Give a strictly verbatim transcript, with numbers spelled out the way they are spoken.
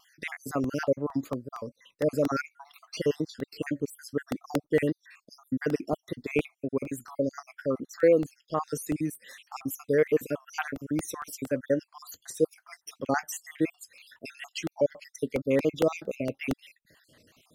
there's a lot of room for growth. There's a lot of room for change. The campus is really open, um, really up to date with what is going on with current trends and policies. Um, so there is a lot of resources available specifically to Black students um, that you all can take advantage of. And I think